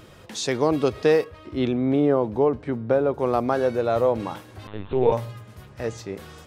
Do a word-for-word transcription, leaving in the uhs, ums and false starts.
Secondo te il mio gol più bello con la maglia della Roma? Il tuo? Eh sì.